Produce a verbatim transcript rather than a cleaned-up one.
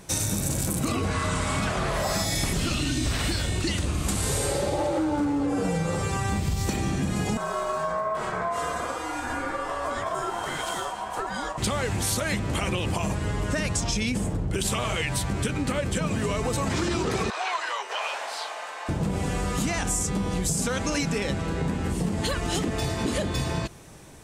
Time's sake, Paddle Pop. Thanks, Chief. Besides, didn't I tell you I was a real good warrior once? Yes, you certainly did.